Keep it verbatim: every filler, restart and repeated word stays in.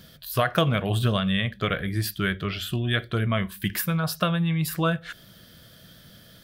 Základné rozdelenie, ktoré existuje, je to, že sú ľudia, ktorí majú fixné nastavenie mysle